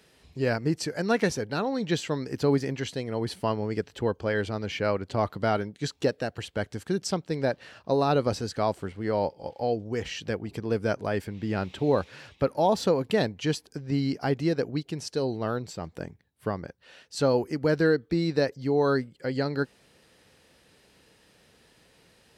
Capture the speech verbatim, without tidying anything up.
Yeah, me too. And like I said, not only just from, it's always interesting and always fun when we get the tour players on the show to talk about and just get that perspective, because it's something that a lot of us as golfers, we all all wish that we could live that life and be on tour. But also, again, just the idea that we can still learn something from it. So it, whether it be that you're a younger